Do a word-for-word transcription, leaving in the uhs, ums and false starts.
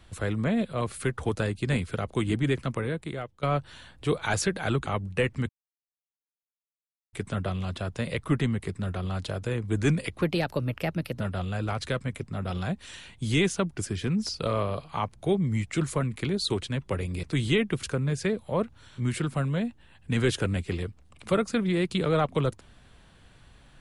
File में fit होता है कि नहीं। फिर आपको ये भी देखना पड़ेगा कि आपका जो एसेट एलोक, आप डेट में कितना डालना चाहते हैं, इक्विटी में कितना डालना चाहते हैं, विद इन इक्विटी आपको मिड कैप में कितना डालना है, लार्ज कैप में कितना डालना है, ये सब डिसीजंस आपको म्यूचुअल फंड के लिए सोचने पड़ेंगे। तो ये डिफर करने से और म्यूचुअल फंड में निवेश करने के लिए फर्क सिर्फ ये है कि अगर आपको लगता